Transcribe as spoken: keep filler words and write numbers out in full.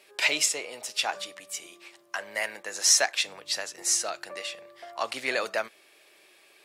paste it into ChatGPT, and then there's a section which says insert condition. I'll give you a little demo.